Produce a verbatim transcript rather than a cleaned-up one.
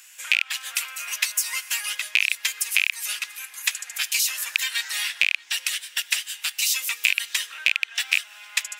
Vacation for Canada. Vacation for Canada.